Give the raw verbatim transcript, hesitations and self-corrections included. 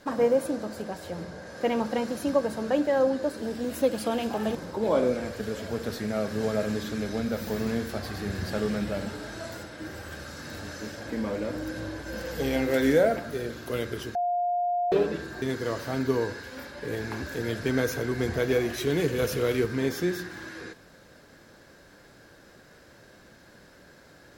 De desintoxicación. Tenemos treinta y cinco que son veinte de adultos y quince que son en convenio. ¿Cómo valoran este presupuesto asignado que hubo a la rendición de cuentas con un énfasis en salud mental? ¿Quién va a hablar? Eh, en realidad, eh, con el presupuesto viene trabajando en, en el tema de salud mental y adicciones desde hace varios meses.